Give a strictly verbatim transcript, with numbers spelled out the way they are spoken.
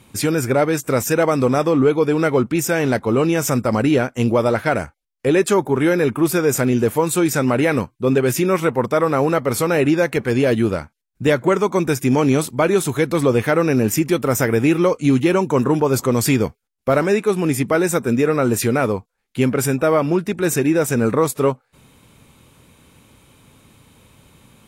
lesiones graves tras ser abandonado luego de una golpiza en la colonia Santa María, en Guadalajara. El hecho ocurrió en el cruce de San Ildefonso y San Mariano, donde vecinos reportaron a una persona herida que pedía ayuda. De acuerdo con testimonios, varios sujetos lo dejaron en el sitio tras agredirlo y huyeron con rumbo desconocido. Paramédicos municipales atendieron al lesionado, quien presentaba múltiples heridas en el rostro